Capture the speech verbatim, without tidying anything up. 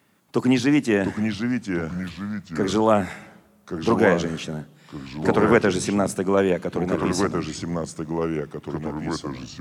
Только не живите, Только не живите, не живите как жила как другая жила, женщина, которая в этой же семнадцатой главе, о которой написано. В этой же семнадцатой главе, о которой написано.